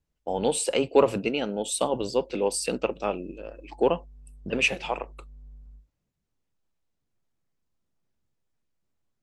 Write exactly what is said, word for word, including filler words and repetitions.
ما هو نص اي كرة في الدنيا نصها بالظبط اللي هو السنتر بتاع ال- الكرة ده مش هيتحرك.